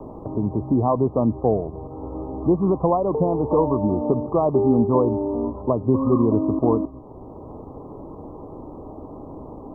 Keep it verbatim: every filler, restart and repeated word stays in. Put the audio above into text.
to see how this unfolds. This is a Kaleido Canvas overview. Subscribe if you enjoyed like this video to support